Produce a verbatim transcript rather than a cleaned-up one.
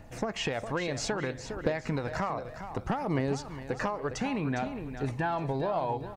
flex shaft reinserted back into the collet. The problem is the collet retaining nut is down below